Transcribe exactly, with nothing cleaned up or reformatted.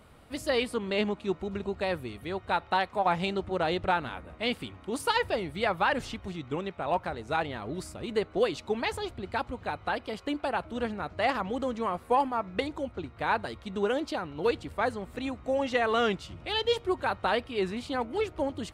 Isso é isso mesmo que o público quer ver, ver o Katar correndo por aí pra nada. Enfim, o Cypher envia vários tipos de drone pra localizarem a Ursa e depois começa a explicar pro Katar que as temperaturas na Terra mudam de uma forma bem complicada e que durante a noite faz um frio congelante. Ele diz pro Katar que existem alguns pontos